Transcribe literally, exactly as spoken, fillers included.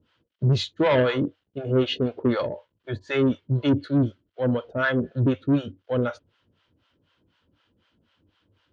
Destroy in Haitian Creole. You say détruit. One more time, détruit. One last